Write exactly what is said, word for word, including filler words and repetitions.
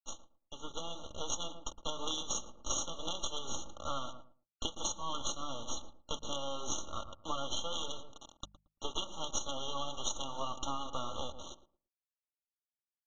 again, isn't that leaves seven inches, uh, get the smaller size, because uh, when I show you the difference there, you'll understand what I'm talking about. It's